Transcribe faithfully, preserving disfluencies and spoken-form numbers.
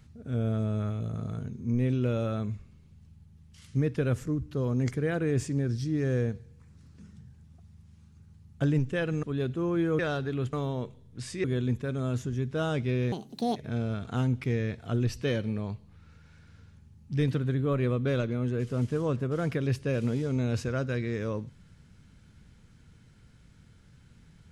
eh, nel mettere a frutto, nel creare sinergie all'interno del spogliatoio dello sia che all'interno della società che, che eh, anche all'esterno. Dentro Trigoria, vabbè, l'abbiamo già detto tante volte, però anche all'esterno. Io nella serata che ho